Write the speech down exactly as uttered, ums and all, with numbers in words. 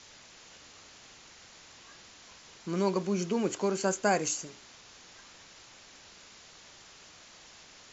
много будешь думать скоро состаришься